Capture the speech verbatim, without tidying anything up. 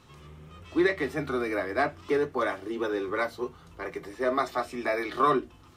Cuida que el centro de gravedad quede por arriba del brazo para que te sea más fácil dar el rol.